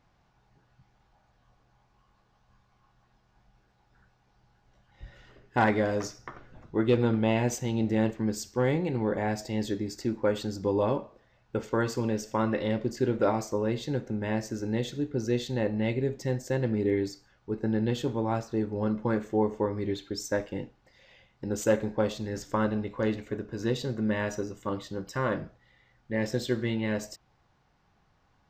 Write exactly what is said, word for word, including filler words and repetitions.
Hi guys, we're given a mass hanging down from a spring and we're asked to answer these two questions below. The first one is find the amplitude of the oscillation if the mass is initially positioned at negative ten centimeters with an initial velocity of one point four four meters per second. And the second question is find an equation for the position of the mass as a function of time. Now since we're being asked